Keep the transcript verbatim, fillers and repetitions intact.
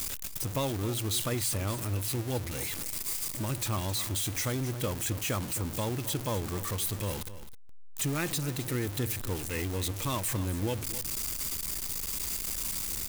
The boulders were spaced out and a little wobbly. My task was to train the dog to jump from boulder to boulder across the bog. To add to the degree of difficulty was, apart from them wobbly,